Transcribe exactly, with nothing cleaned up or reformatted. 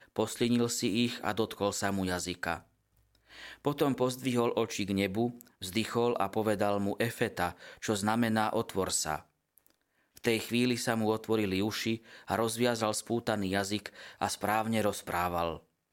Poslinil si ich a dotkol sa mu jazyka. Potom pozdvihol oči k nebu, vzdychol a povedal mu Efeta, čo znamená otvor sa. V tej chvíli sa mu otvorili uši a rozviazal spútaný jazyk a správne rozprával.